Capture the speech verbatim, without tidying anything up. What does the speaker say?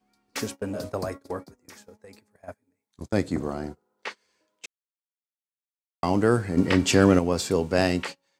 It's just been a delight to work with you, so thank you for having me. Well, thank you, Brian. Founder and, and chairman of Westfield Bank.